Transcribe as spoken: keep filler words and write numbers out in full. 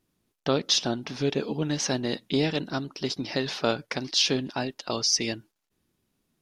Deutschland würde ohne seine ehrenamtlichen Helfer ganz schön alt aussehen.